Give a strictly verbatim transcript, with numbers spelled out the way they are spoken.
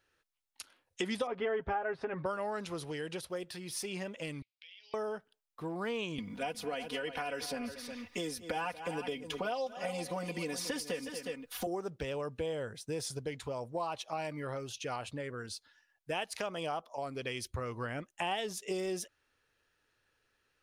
If you thought Gary Patterson in Burnt Orange was weird, just wait till you see him in Baylor Green. That's right. That's Gary right. Patterson, Patterson is back, back in the Big twelve, and he's going to be an assistant, assistant for the Baylor Bears. This is the Big twelve Watch. I am your host, Josh Neighbors. That's coming up on today's program, as is